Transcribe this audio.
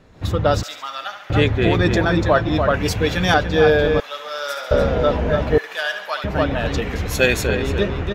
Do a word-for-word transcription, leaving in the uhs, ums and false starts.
एक सौ दस टीमां दा ना ठीक ठीक ओहदे च ना जी पार्टी पार्टिसिपेशन है अज मतलब खेड के आए ने क्वालीफाइंग मैच है सही सही